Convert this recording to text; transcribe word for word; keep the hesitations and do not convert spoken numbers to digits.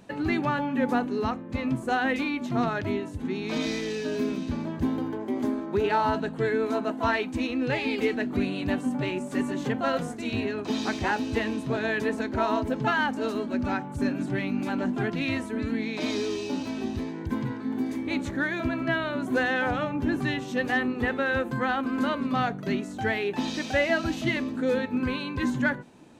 deadly wonder, but locked inside each heart is fear. We are the crew of a fighting lady, the queen of space is a ship of steel. Our captain's word is a call to battle, the klaxons ring when the threat is real. Each crewman knows their own position, and never from the mark they stray. To fail the ship could mean destruction,